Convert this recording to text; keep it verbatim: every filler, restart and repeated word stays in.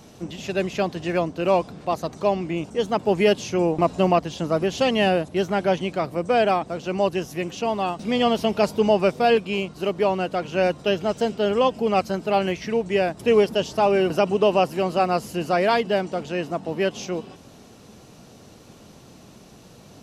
siedemdziesiąty dziewiąty rok, Passat Kombi, jest na powietrzu, ma pneumatyczne zawieszenie, jest na gaźnikach Webera, także moc jest zwiększona. Zmienione są customowe felgi, zrobione, także to jest na center locku, na centralnej śrubie. Z tyłu jest też cała zabudowa związana z iRide'em, także jest na powietrzu.